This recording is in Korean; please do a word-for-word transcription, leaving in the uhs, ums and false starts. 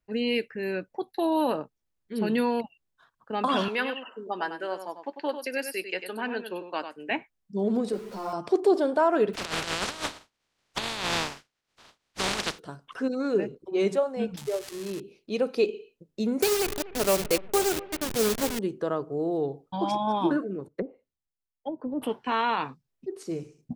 우리 그 포토 응. 전용 그런 아, 벽면 같은 거 만들어서 포토 찍을 수 있게 좀 하면 좋을 것 같은데? 너무 좋다. 포토존 따로 이렇게 너무 좋다. 그래? 그 예전의 응. 기억이 이렇게 인생네처럼 네컷으로 찍어주는 사진도 있더라고. 혹시 그거 어, 해보면 어때? 어, 그거 좋다. 그치?